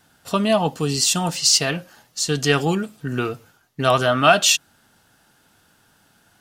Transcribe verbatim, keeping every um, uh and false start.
La première opposition officielle se déroule le lors d'un match.